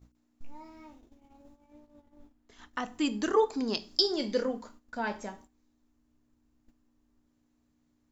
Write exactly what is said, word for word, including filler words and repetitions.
А ты друг мне и не друг, Катя.